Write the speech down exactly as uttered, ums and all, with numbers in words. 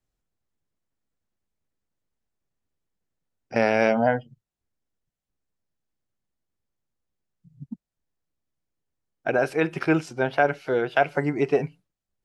آه ما مش- انا اسئلتي خلصت، انا مش عارف مش عارف اجيب ايه تاني.